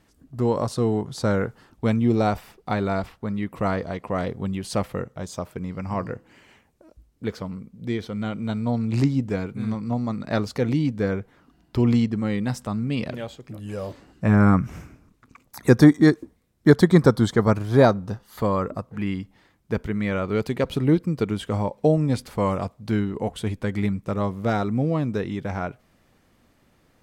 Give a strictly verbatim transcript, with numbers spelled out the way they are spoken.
Då, alltså så här, when you laugh, I laugh, when you cry, I cry, when you suffer, I suffer even harder. Liksom, det är så, när, när någon lider, mm. n- någon man älskar lider, då lider man ju nästan mer. Ja, såklart. Ja. Eh, jag, ty- jag, jag tycker inte att du ska vara rädd för att bli deprimerad, och jag tycker absolut inte att du ska ha ångest för att du också hittar glimtar av välmående i det här.